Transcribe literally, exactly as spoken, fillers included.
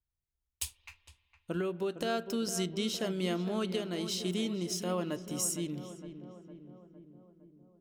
Robo tatu zidisha mia moja na ishirini ni sawa na tisini.